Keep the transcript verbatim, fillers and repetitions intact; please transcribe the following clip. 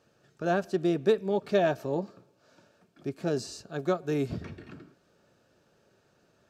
But I have to be a bit more careful because I've got the